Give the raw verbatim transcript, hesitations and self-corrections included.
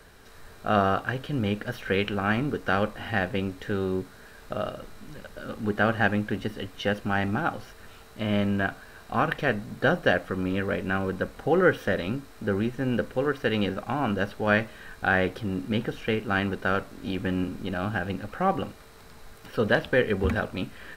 uh, I can make a straight line without having to uh, without having to just adjust my mouse. And uh, AutoCAD does that for me right now with the polar setting. The reason the polar setting is on, that's why I can make a straight line without even, you know, having a problem. So that's where it will help me.